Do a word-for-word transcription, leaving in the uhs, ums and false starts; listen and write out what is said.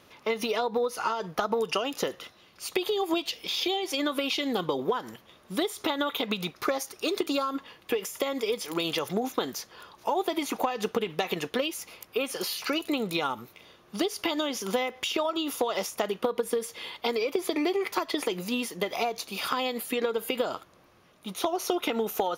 and the elbows are double jointed. Speaking of which, here is innovation number one. This panel can be depressed into the arm to extend its range of movement. All that is required to put it back into place is straightening the arm. This panel is there purely for aesthetic purposes, and it is the little touches like these that add to the high-end feel of the figure. The torso can move forward